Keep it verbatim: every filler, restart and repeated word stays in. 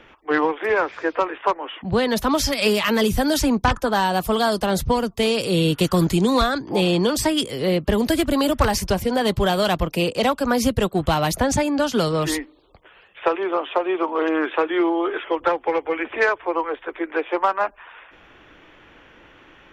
Moi bons días, que tal estamos? Bueno, estamos eh, analizando ese impacto da, da folga do transporte eh, que continúa. Eh, non sei, eh, pregúntolle primeiro pola situación da depuradora, porque era o que máis lle preocupaba. Están saindo os lodos? Sí, salido, salido, eh, saliu escoltado pola policía, foron este fin de semana.